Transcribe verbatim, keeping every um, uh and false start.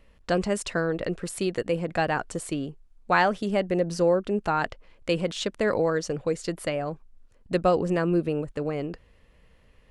Dantes turned and perceived that they had got out to sea. While he had been absorbed in thought, they had shipped their oars and hoisted sail. The boat was now moving with the wind.